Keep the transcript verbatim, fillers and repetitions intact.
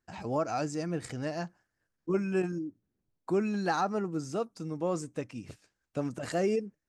حوار عايز يعمل خناقة. كل ال... كل اللي عمله بالظبط انه بوظ التكييف، انت متخيل؟